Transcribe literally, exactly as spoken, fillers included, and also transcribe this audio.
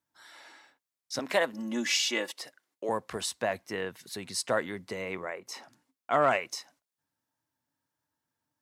some kind of new shift or perspective so you can start your day right. All right.